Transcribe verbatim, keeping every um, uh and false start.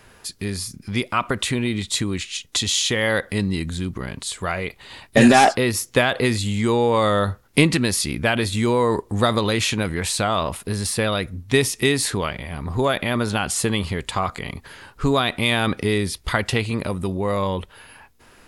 is the opportunity to to share in the exuberance, right? And yes. that is that is your intimacy. That is your revelation of yourself, is to say, like, this is who I am. Who I am is not sitting here talking. Who I am is partaking of the world